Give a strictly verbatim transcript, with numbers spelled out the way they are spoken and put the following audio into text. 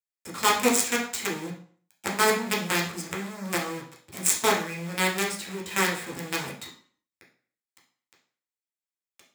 The clock had struck two, and my reading lamp was burning low and sputtering when I rose to retire for the night.